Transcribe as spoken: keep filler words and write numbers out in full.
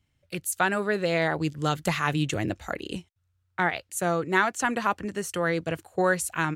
It's fun over there. We'd love to have you join the party. All right, so now it's time to hop into the story. But of course, um,